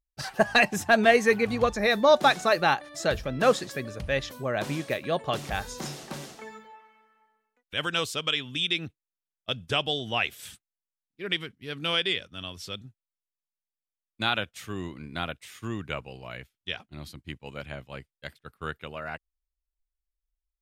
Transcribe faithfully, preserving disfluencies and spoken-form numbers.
That is amazing. If you want to hear more facts like that, search for No Such Thing as a Fish wherever you get your podcasts. Ever know somebody leading a double life? You don't even, you have no idea. Then all of a sudden. Not a true, not a true double life. Yeah. I know some people that have like extracurricular activities.